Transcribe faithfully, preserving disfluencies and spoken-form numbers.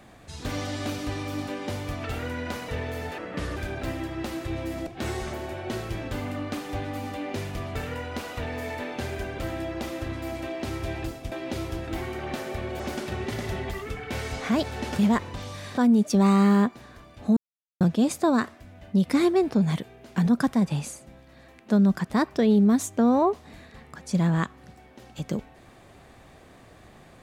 はい、ではこんにちは。本日のゲストはにかいめとなるあの方です。どの方と言いますと、こちらはえっと